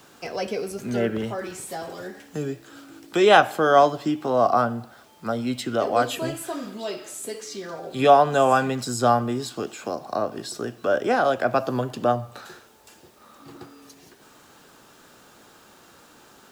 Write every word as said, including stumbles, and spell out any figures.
Like it was a third-party seller. Maybe. But yeah, for all the people on my YouTube that it watch me. It looks like some, like, six-year-old. You all know I'm into zombies, which, well, obviously. But yeah, like, I bought the monkey bomb.